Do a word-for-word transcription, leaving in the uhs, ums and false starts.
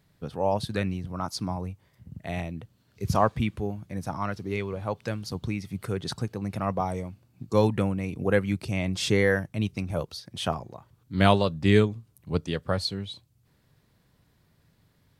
because we're all Sudanese. We're not Somali. And it's our people, and it's an honor to be able to help them. So please, if you could, just click the link in our bio. Go donate whatever you can. Share. Anything helps, inshallah. May Allah deal with the oppressors.